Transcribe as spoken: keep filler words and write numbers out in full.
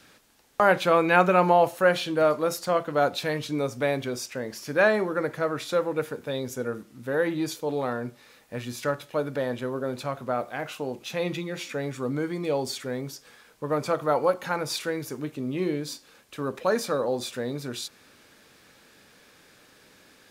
Alright y'all, now that I'm all freshened up, let's talk about changing those banjo strings. Today we're going to cover several different things that are very useful to learn as you start to play the banjo. We're going to talk about actual changing your strings, removing the old strings. We're going to talk about what kind of strings that we can use to replace our old strings. There's